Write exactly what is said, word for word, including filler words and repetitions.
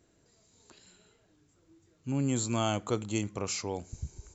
ну не знаю как день прошел